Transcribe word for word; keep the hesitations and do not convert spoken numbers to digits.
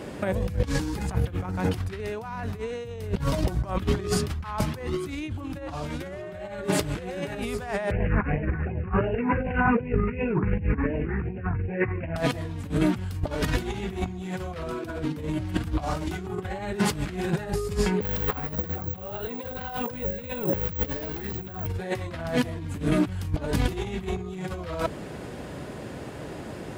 Ça fait pas qu'à quitter ou aller. Au grand plus, appétit pour me défiler. Giving you all of me. Are you ready to hear this? I think I'm falling in love with you. There is nothing I can do but giving you all.